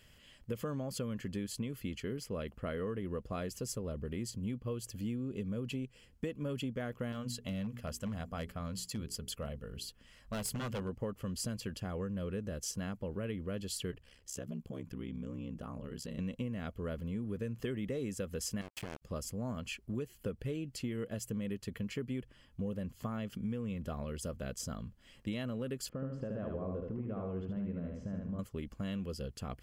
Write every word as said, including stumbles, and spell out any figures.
The firm also introduced new features like priority replies to celebrities, new post view emoji, Bitmoji backgrounds, and custom app icons to its subscribers. Last month, a report from Sensor Tower noted that Snap already registered seven point three million dollars in in-app revenue within thirty days of the Snapchat Plus launch, with the paid tier estimated to contribute more than five million dollars of that sum. The analytics firm said that while the three dollars and ninety-nine cents monthly plan was a top